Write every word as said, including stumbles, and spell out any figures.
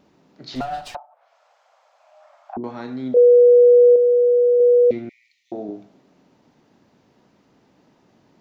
rohani